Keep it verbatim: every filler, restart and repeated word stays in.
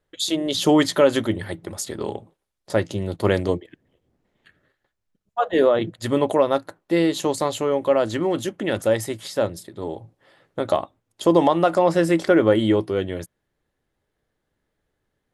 中心に小いちから塾に入ってますけど、最近のトレンドを見る。までは自分の頃はなくて、小さん、小よんから自分も塾には在籍してたんですけど、なんか、ちょうど真ん中の成績取ればいいよと親に言われて、